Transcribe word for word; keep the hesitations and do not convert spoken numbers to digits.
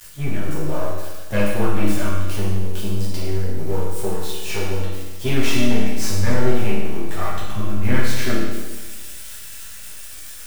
You know the well. Therefore be found killing the king's deer in the warped forest should he or she may be summarily hanged when caught upon the nearest tree.